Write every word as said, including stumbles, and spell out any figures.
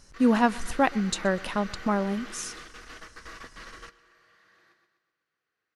You have threatened her, Count Marlanx.